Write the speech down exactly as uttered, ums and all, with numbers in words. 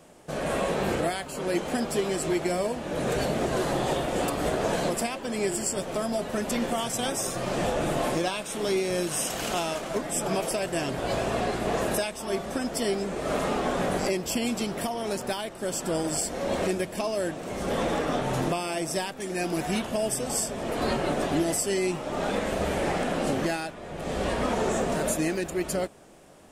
We're actually printing as we go. What's happening is this is a thermal printing process. It actually is, uh, oops, I'm upside down. It's actually printing and changing colorless dye crystals into colored by zapping them with heat pulses. And you'll see we've got, that's the image we took.